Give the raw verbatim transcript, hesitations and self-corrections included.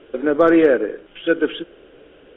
pewne bariery. Przede wszystkim